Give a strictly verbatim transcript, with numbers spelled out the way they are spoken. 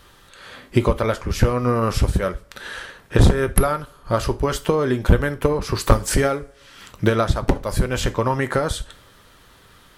y contra la exclusión social. Ese plan ha supuesto el incremento sustancial de las aportaciones económicas